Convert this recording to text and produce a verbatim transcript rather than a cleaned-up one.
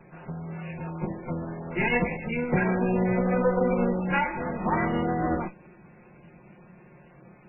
If you